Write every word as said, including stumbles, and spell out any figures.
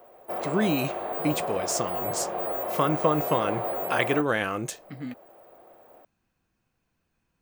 three Beach Boys songs. Fun, fun, fun. I Get Around. Mm-hmm.